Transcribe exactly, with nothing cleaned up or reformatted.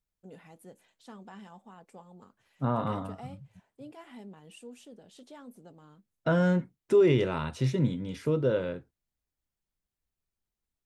女孩子上班还要化妆嘛，嗯就感觉哎，嗯嗯应该还蛮舒适的，是这样子的吗？嗯，对啦，其实你你说的